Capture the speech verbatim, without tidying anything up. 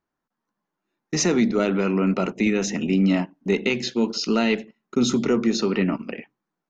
Es habitual verlo en partidas en línea de Xbox Live con su propio sobrenombre.